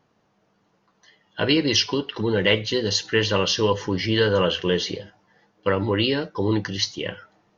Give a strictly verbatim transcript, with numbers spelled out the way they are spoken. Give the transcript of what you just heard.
Havia viscut com un heretge després de la seua fugida de l'església, però moria com un cristià.